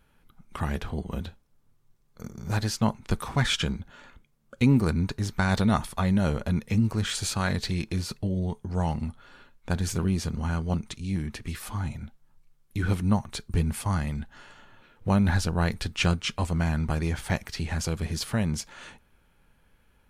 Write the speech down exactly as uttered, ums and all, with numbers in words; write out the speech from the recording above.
cried Hallward. "That is not the question. England is bad enough, I know, and English society is all wrong. That is the reason why I want you to be fine. You have not been fine. One has a right to judge of a man by the effect he has over his friends.